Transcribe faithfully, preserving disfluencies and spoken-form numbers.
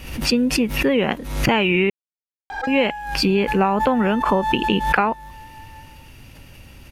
经济资源在于工业及劳动人口比例高。